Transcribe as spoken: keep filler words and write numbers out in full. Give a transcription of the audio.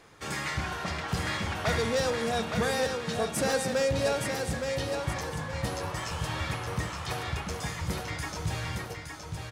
Over here we have Brad from Tasmania. Tasmania.